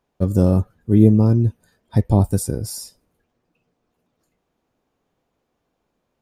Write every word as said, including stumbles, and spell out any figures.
of the Riemann hypothesis.